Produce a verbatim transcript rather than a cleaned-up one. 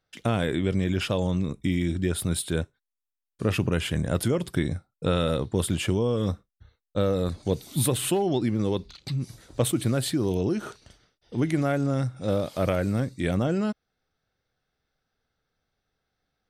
А, вернее, лишал он их девственности, прошу прощения, отверткой, э, после чего э, вот засовывал именно вот, по сути, насиловал их вагинально, э, орально и анально.